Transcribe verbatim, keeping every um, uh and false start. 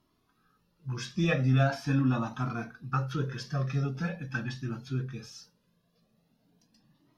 Guztiak dira zelula bakarrak, batzuek estalkia dute eta beste batzuek ez.